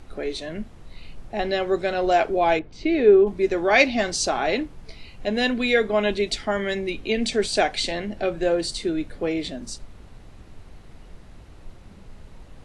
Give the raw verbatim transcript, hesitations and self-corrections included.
equation. And then we're going to let y two be the right-hand side. And then we are going to determine the intersection of those two equations.